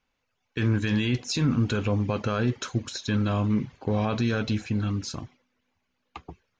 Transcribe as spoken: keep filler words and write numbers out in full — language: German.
In Venetien und der Lombardei trug sie den Namen "Guardia di Finanza".